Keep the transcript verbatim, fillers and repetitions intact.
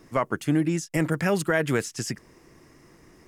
of opportunities and propels graduates to succeed.